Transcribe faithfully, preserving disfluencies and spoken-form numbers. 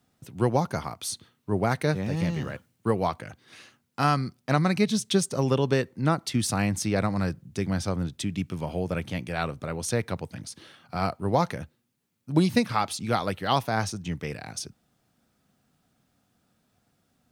Riwaka hops. Riwaka? Yeah. That can't be right. Riwaka. Um, and I'm going to get just, just a little bit, not too sciencey. I don't want to dig myself into too deep of a hole that I can't get out of, but I will say a couple things. Uh, Riwaka, when you think hops, you got like your alpha acid and your beta acid.